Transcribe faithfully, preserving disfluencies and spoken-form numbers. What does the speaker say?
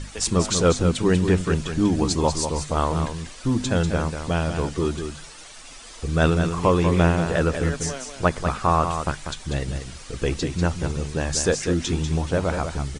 Smoke serpents were indifferent who was lost or found, who turned out bad or good. The melancholy mad elephants, like the hard fact men, abated nothing of their set routine whatever happened.